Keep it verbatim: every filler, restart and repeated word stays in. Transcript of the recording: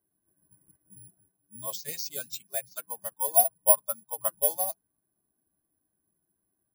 No sé si els xiclets de Coca-Cola porten Coca-Cola